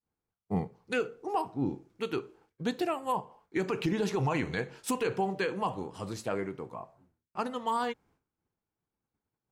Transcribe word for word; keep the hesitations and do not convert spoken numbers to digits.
うん。で、うまく、だって、ベテランが、やっぱり切り出しがうまいよね。外へポンってうまく外してあげるとか。あれの間合い